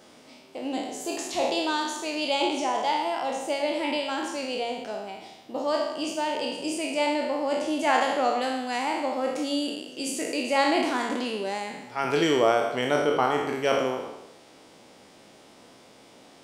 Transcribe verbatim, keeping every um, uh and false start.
Six thirty marks पे भी rank ज़्यादा है और सेवन हंड्रेड मार्क्स पे भी रैंक कम है। बहुत इस बार इस एग्ज़ाम में बहुत ही ज़्यादा प्रॉब्लम हुआ है, बहुत ही इस एग्ज़ाम में धांधली हुआ है धांधली हुआ है मेहनत पे पानी फिर गया आप लोग।